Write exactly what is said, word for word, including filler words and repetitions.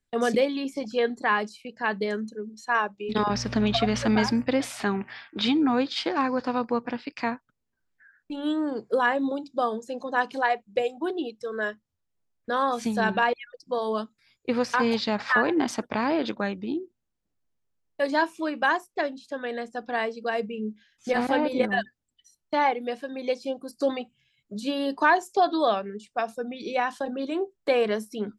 É uma Sim. delícia de entrar, de ficar dentro, sabe? Nossa, eu também tive essa mesma impressão. De noite a água tava boa pra ficar. Sim, lá é muito bom. Sem contar que lá é bem bonito, né? Nossa, a Sim. Bahia é muito boa. E A você já foi nessa praia de Guaibim? Eu já fui bastante também nessa praia de Guaibim. Minha família, Sério? sério, minha família tinha costume de ir quase todo ano, tipo, a família, a família inteira, assim.